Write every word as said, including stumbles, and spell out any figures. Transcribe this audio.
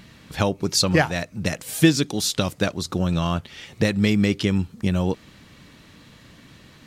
help with some yeah. of that, that physical stuff that was going on that may make him, you know,